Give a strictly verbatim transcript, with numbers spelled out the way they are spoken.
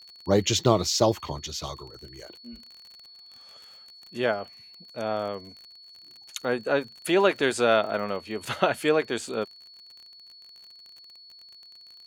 right? Just not a self-conscious algorithm yet. Yeah. Um, I, I feel like there's a, I don't know if you've, I feel like there's a